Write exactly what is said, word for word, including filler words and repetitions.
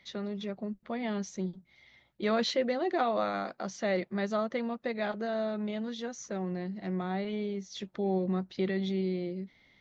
deixando de acompanhar, assim. E eu achei bem legal a, a série, mas ela tem uma pegada menos de ação, né? É mais, tipo, uma pira de